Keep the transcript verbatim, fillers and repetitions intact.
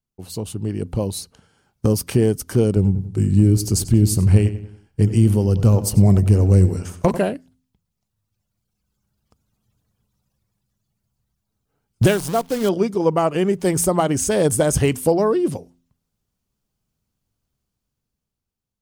social media posts those kids could and be used to spew some hate and evil adults want to get away with. Okay. There's nothing illegal about anything somebody says that's hateful or evil.